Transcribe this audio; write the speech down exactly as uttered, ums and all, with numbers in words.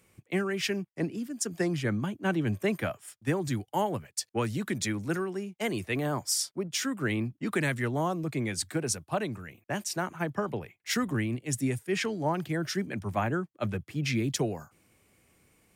aeration, and even some things you might not even think of. They'll do all of it, while you can do literally anything else. With TruGreen, you can have your lawn looking as good as a putting green. That's not hyperbole. TruGreen is the official lawn care treatment provider of the P G A Tour.